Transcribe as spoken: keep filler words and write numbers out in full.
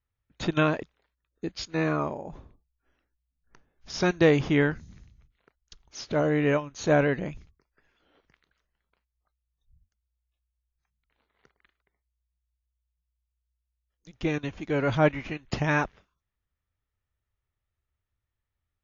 tonight. It's now Sunday here. Started on Saturday. Again, if you go to Hydrogen Tap,